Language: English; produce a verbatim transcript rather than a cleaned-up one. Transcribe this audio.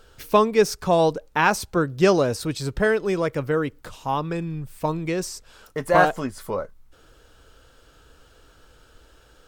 fungus called aspergillus, which is apparently like a very common fungus. It's athlete's foot.